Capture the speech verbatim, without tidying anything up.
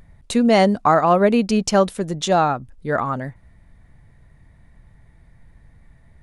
Two men are already detailed for the job, Your Honor.